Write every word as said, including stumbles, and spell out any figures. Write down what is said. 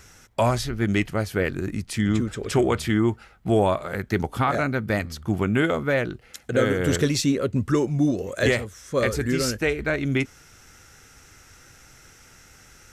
også ved midtvejsvalget i tyve toogtyve, hvor øh, demokraterne ja. vandt guvernørvalg. Øh, du skal lige sige, og den blå mur, altså ja, for altså lytterne. De stater i midt